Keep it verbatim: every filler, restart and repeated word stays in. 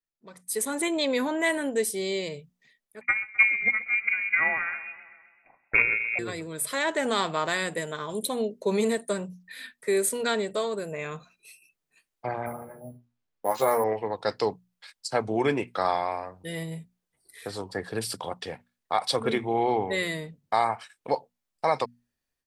마치 선생님이 혼내는 듯이 약간 내가 이걸 사야 되나 말아야 되나 엄청 고민했던 그 순간이 떠오르네요. 아, 맞아요. 그럼 아까 또 잘 모르니까. 네. 그래서 되게 그랬을 것 같아요. 아, 저 음, 그리고, 네. 아, 뭐, 하나 더.